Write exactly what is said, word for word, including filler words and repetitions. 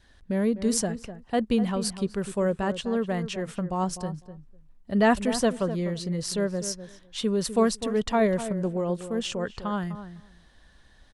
Mary Dusak had been housekeeper for a bachelor rancher from Boston, and after several years in his service, she was forced to retire from the world for a short time.